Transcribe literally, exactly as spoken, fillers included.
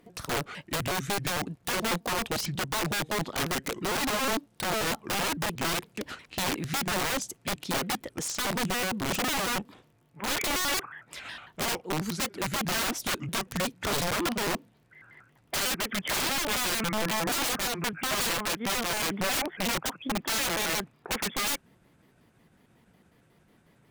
et de vidéos, de rencontres, aussi de bonnes rencontres avec Laurent Thomas, le Béguec, qui est vidéaste et qui habite Saint-Brieuc. Bonjour. Bonjour. Alors, vous êtes vidéaste depuis quinze ans, Laurent? Depuis quinze ans, un peu plus, on va dire, c'est une opportunité professionnelle.